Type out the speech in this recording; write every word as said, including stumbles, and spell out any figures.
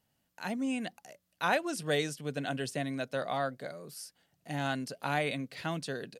I mean, I was raised with an understanding that there are ghosts, and I encountered